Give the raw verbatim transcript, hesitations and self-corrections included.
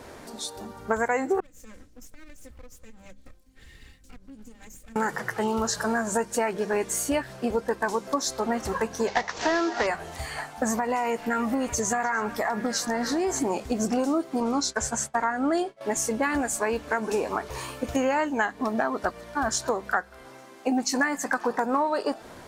Что? Возродилась, усталости просто нет. Обыденность. Она как-то немножко нас затягивает всех. И вот это вот то, что, знаете, вот такие акценты позволяет нам выйти за рамки обычной жизни и взглянуть немножко со стороны на себя и на свои проблемы. И ты реально, вот, да, вот так, а что, как? И начинается какой-то новый этап.